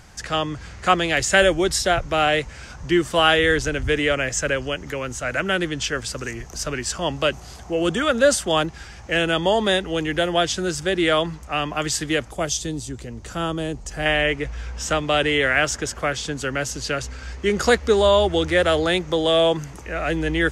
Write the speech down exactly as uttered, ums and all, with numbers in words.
It's come coming. I said I would stop by, do flyers and a video, and I said I wouldn't go inside. I'm not even sure if somebody somebody's home, but what we'll do in this one, in a moment when you're done watching this video, um, obviously if you have questions, you can comment, tag somebody, or ask us questions, or message us. You can click below. We'll get a link below in the near